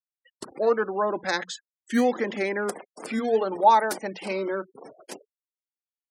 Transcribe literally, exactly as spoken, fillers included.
Ordered Rotopax fuel container, fuel and water container.